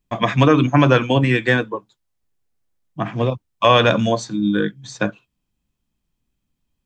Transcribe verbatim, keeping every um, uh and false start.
محمود عبد محمد الموني جامد برضه. محمود عبد- اه لا، مواصل مش سهل.